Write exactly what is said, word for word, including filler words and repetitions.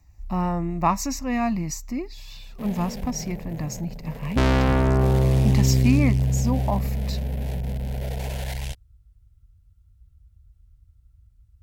Ähm, was ist realistisch und was passiert, wenn das nicht erreicht wird? Und das fehlt so oft.